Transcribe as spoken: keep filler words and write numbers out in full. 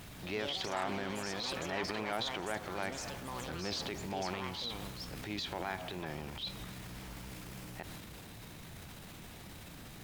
gifts to our memories, enabling us to recollect the mystic mornings, the peaceful afternoons.